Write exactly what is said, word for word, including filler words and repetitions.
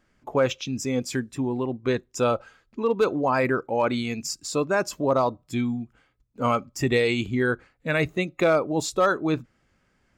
questions answered to a little bit, uh, a little bit wider audience. So that's what I'll do uh, today here. And I think uh, we'll start with